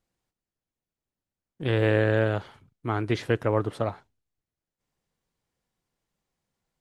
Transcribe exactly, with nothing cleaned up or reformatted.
إيه، ما عنديش فكرة برضو بصراحة.